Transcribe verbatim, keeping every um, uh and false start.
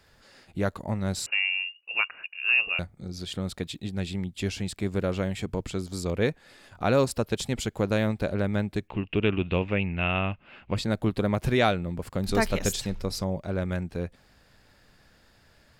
jak one ze Śląska na ziemi cieszyńskiej wyrażają się poprzez wzory, ale ostatecznie przekładają te elementy kultury ludowej na właśnie na kulturę materialną, bo w końcu tak ostatecznie jest. To są elementy